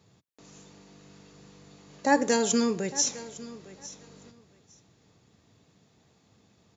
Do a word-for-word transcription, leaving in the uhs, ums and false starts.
так должно быть